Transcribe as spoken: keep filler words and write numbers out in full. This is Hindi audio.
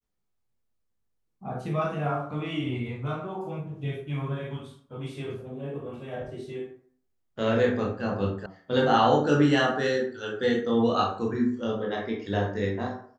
अच्छी बात है। आप कभी एग्जाम दो, कौन सी शेफ की हो रहा है कुछ, कभी शेफ बन जाए तो बन गए अच्छे शेफ। अरे पक्का पक्का, मतलब आओ कभी यहाँ पे घर पे तो आपको भी अ, बना के खिलाते हैं, हाँ।